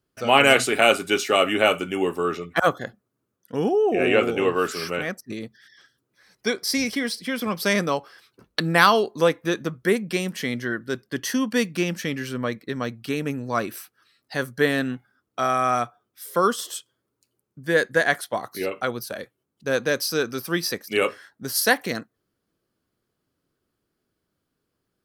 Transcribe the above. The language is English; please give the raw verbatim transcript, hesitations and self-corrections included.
Mine actually has a disc drive. You have the newer version. Okay. Ooh. Yeah, you have the newer version of me. Fancy. The, see, here's here's what I'm saying though. Now, like the, the big game changer, the, the two big game changers in my in my gaming life have been uh first the the Xbox. Yep. I would say that that's the the three sixty. Yep. The second